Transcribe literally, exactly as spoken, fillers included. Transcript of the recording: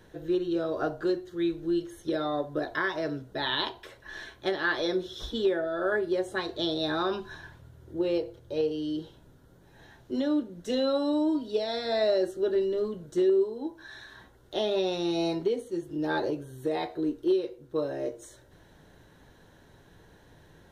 video a good three weeks, y'all, but I am back and I am here. Yes, I am, with a new do. Yes, with a new do. And this is not exactly it, but